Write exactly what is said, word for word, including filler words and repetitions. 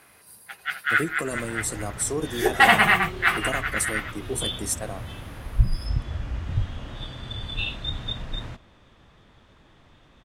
Me kõik oleme ju selle absurdi läbi, kui karakas võeti puhvetist ära.